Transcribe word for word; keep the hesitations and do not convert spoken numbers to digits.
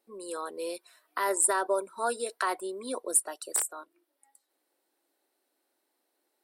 میانه از زبانهای قدیمی ازبکستان